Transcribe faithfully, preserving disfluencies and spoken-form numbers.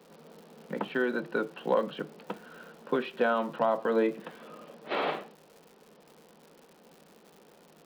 Make sure that the plugs are pushed down properly.